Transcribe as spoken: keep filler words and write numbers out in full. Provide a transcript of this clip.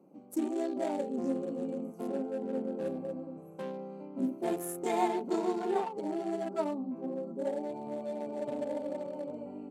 till dig Jesus. Vi fäster våra ögon på dig.